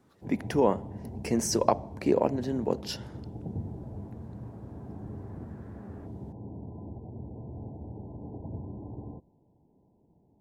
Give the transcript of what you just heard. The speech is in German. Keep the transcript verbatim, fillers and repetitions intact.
Viktor, kennst du Abgeordnetenwatch?